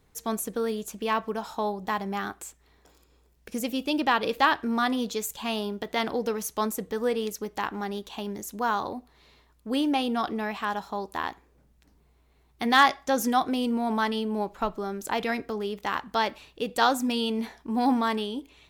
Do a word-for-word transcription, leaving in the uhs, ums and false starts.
responsibility to be able to hold that amount. Because if you think about it, if that money just came, but then all the responsibilities with that money came as well, we may not know how to hold that. And that does not mean more money, more problems. I don't believe that. But it does mean more money